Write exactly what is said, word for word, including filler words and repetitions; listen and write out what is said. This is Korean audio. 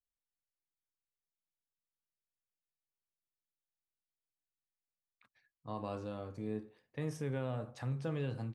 아, 맞아. 되게 테니스가 장점이자